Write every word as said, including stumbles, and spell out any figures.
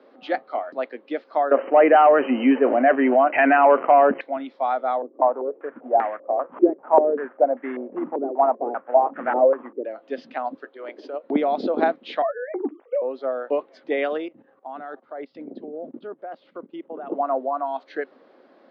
jet card, like a gift card of flight hours. You use it whenever you want. ten hour card, twenty-five hour card, or a fifty hour card. Jet card is going to be people that want to buy a block of hours. You get a discount for doing so. We also have chartering. Those are booked daily on our pricing tool. Those are best for people that want a one-off trip